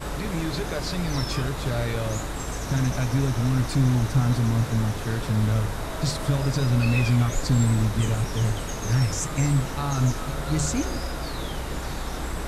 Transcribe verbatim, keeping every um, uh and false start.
do music. I sing in my church. I uh, kind of I do like one or two times a month in my church, and uh, just felt this as an amazing opportunity to get out there. Nice. And um, you see.